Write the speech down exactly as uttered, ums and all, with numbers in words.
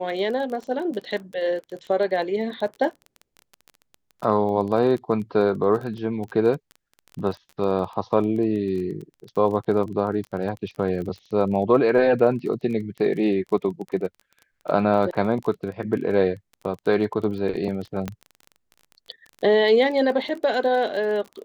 معينة مثلا بتحب تتفرج عليها حتى؟ أو والله كنت بروح الجيم وكده، بس آه، حصل لي إصابة كده في ظهري فريحت شوية. بس موضوع القراية ده، أنتي قلتي إنك بتقري كتب وكده، أنا كمان كنت بحب القراية. فبتقري كتب زي إيه مثلا؟ آه، يعني أنا بحب أقرأ آه،